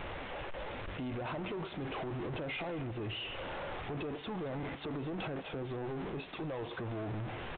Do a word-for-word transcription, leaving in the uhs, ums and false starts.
Die Behandlungsmethoden unterscheiden sich und der Zugang zur Gesundheitsversorgung ist unausgewogen.